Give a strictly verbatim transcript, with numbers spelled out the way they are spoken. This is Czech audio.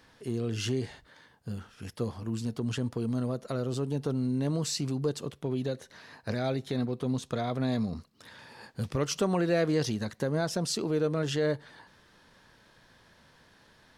i lži, že to různě to můžeme pojmenovat, ale rozhodně to nemusí vůbec odpovídat realitě nebo tomu správnému. Proč tomu lidé věří? Tak tam já jsem si uvědomil, že